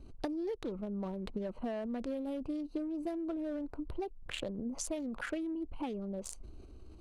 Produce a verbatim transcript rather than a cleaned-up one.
A little remind me of her, my dear lady. You resemble her in complexion, the same creamy paleness.